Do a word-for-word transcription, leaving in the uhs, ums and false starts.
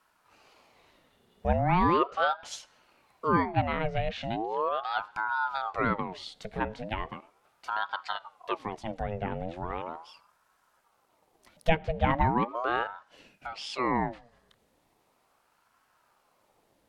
When really it takes organization and unity of brothers to come together to make a difference and bring down these rhinos. Get together with me and serve.